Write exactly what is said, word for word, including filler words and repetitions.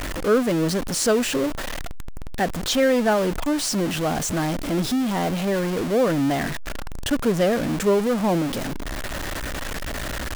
Irving was at the social at the Cherry Valley Parsonage last night, and he had Harriet Warren there. Took her there and drove her home again.